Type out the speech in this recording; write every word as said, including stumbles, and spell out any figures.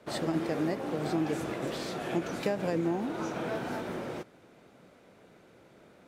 sur Internet pour vous en dire plus. En tout cas, vraiment,